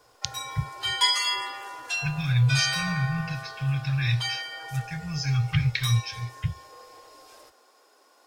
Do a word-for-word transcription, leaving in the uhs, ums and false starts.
Nobody was only wanted to retaliate, but he was in a free country.